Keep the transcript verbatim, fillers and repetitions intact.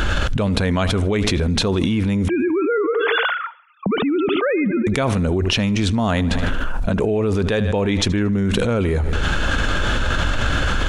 Dante might have waited until the evening. The governor would change his mind and order the dead body to be removed earlier.